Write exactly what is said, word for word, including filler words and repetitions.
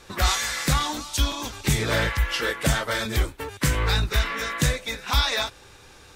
Rock down to Electric Avenue, and then we'll take it higher.